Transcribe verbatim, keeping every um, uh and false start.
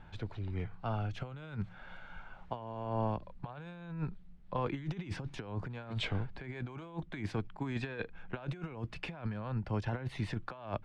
진짜 궁금해요. 아 저는 어 많은 어, 일들이 있었죠. 그냥 그쵸. 되게 노력도 있었고 이제 라디오를 어떻게 하면 더 잘할 수 있을까